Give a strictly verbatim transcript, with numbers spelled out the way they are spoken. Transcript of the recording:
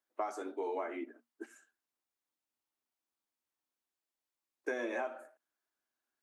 发生过外遇的。对他，